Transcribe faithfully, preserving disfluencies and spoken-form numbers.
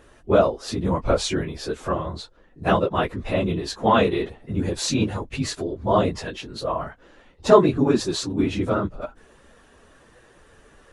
"Well, Signor Pastrini," said Franz, "now that my companion is quieted, and you have seen how peaceful my intentions are, tell me who is this Luigi Vampa?"